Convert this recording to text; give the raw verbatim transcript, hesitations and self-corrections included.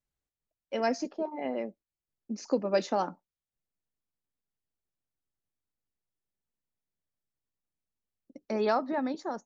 Eu acho que é. Desculpa, pode falar. É, e obviamente elas